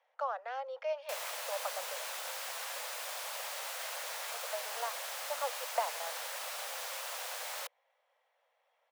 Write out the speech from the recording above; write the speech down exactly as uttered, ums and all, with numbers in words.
ก่อนหน้านี้ก็ยังเห็นตัวปกติดีจะไปรู้ล่ะว่าเขาคิดแบบนั้น